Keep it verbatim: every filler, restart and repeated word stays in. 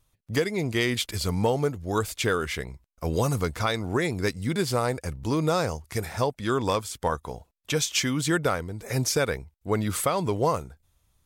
Getting engaged is a moment worth cherishing. A one-of-a-kind ring that you design at Blue Nile can help your love sparkle. Just choose your diamond and setting. When you've found the one,